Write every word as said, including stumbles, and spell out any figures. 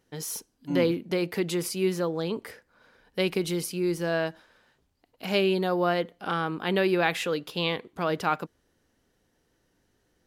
Mm. They they could just use a link. They could just use a, hey, you know what? Um, I know you actually can't probably talk about